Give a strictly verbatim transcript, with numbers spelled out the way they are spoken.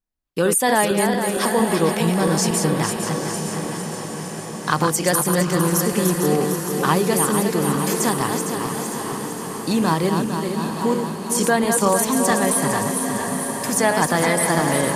열 살 아이는 학원비로 백만 원씩 쓴다. 아버지가 쓰는 돈은 소비이고 아이가 쓰는 돈은 투자다. 이 말은 곧 집안에서 성장할 사람, 투자 받아야 할 사람을